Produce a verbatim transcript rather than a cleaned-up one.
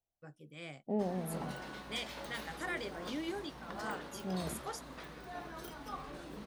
わけで、うんうん、そうね、なんかたられば言うよりかは自分を少し